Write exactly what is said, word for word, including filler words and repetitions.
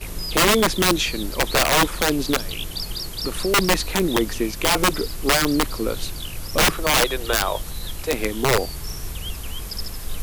Hearing us mention of their old friend's name, the four Miss Kenwigses gathered round Nicholas, open-eyed and mouthed, to hear more.